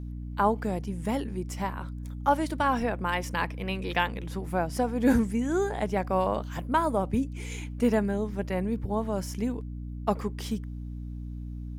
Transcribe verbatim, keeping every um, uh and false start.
afgøre de valg, vi tager. Og hvis du bare har hørt mig snakke en enkelt gang eller to før, så vil du vide, at jeg går ret meget op i det der med, hvordan vi bruger vores liv, og kunne kigge